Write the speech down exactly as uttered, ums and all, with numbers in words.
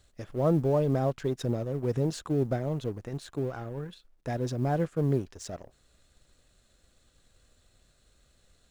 If one boy maltreats another within school bounds or within school hours, that is a matter for me to settle.